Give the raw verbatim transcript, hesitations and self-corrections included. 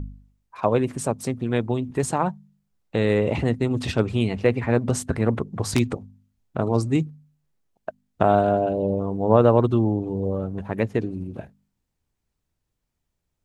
حوالي تسعة وتسعين في المية بوينت تسعة. آه، احنا الاتنين متشابهين، هتلاقي في حاجات بس تغييرات بسيطة. فاهم قصدي؟ فالموضوع ده برضو من الحاجات